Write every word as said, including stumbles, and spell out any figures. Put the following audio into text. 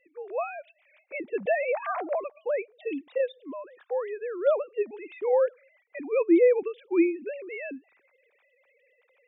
What? And today I want to play two testimonies for you. They're relatively short, and we'll be able to squeeze them in.